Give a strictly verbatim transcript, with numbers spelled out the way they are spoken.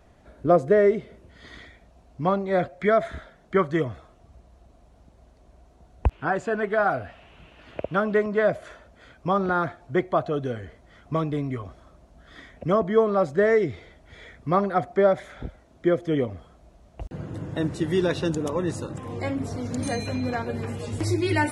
Last day, man er piaf, piaf dion. Hi Senegal, nang deng Jeff, man la big pato de, man deng dion. No bion last day, man af piaf, piaf dion. M T V, la chaîne de la Renaissance. M T V, la chaîne de la Renaissance. M T V, la